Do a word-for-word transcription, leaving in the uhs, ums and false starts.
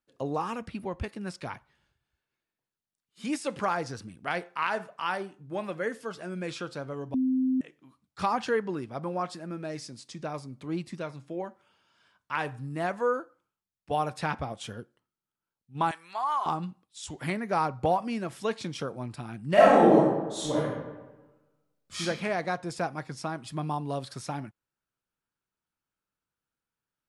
A lot of people are picking this guy. He surprises me, right? I've I one of the very first M M A shirts I've ever bought. Contrary to belief, I've been watching M M A since two thousand three, two thousand four. I've never bought a tap out shirt. My mom, hand to God, bought me an Affliction shirt one time. Never swear. She's like, hey, I got this at my consignment. My mom loves consignment.